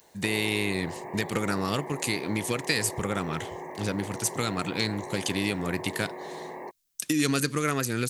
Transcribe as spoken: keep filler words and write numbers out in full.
de, de programador, porque mi fuerte es programar. O sea, mi fuerte es programar en cualquier idioma. Ahorita, idiomas de programación en los